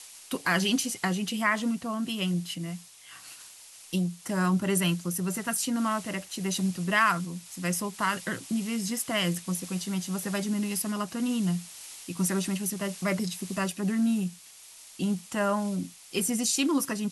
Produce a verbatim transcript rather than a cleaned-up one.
tu- a gente, a gente reage muito ao ambiente, né? Então, por exemplo, se você está assistindo uma matéria que te deixa muito bravo, você vai soltar er, níveis de estresse, consequentemente, você vai diminuir a sua melatonina, e, consequentemente, você tá- vai ter dificuldade para dormir. Então, esses estímulos que a gente